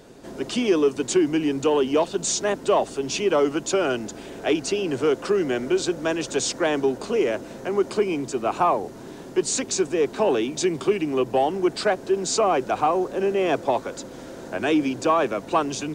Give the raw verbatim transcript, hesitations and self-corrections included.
The keel of the two million dollar yacht had snapped off and she had overturned. eighteen of her crew members had managed to scramble clear and were clinging to the hull. But six of their colleagues, including Le Bon, were trapped inside the hull in an air pocket. A Navy diver plunged into